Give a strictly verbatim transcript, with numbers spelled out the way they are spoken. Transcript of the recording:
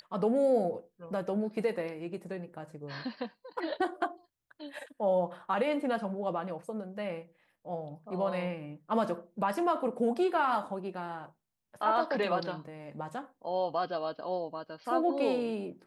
아, 너무, 그래서 나 너무 기대돼. 얘기 들으니까 지금. 어, 아르헨티나 정보가 많이 없었는데, 어, 어, 이번에, 아, 맞아. 마지막으로 고기가 거기가 아, 싸다고 그래, 맞아. 들었는데, 맞아? 어, 맞아, 맞아. 어, 맞아. 싸고, 소고기